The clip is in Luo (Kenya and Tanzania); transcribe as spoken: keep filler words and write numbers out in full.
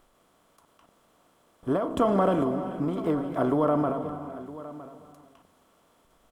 Lew tong' maralum ni e wi alwora mar pi.